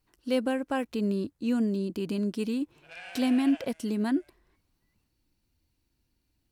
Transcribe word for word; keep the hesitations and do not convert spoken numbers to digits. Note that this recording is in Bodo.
लेबर पार्टीनि इयुननि दैदेनगिरि क्लेमेन्ट एटलीमोन।